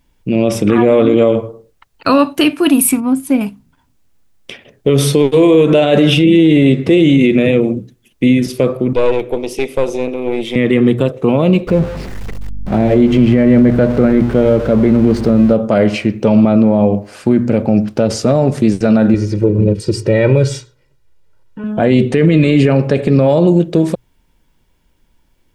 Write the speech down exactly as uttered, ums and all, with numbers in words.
Nossa, legal, Aí legal. eu optei por isso, e você? Eu sou da área de T I, né? Eu fiz faculdade, eu comecei fazendo engenharia mecatrônica. Aí de engenharia mecatrônica acabei não gostando da parte tão manual. Fui para computação, fiz análise e desenvolvimento de sistemas. Aí terminei já um tecnólogo, estou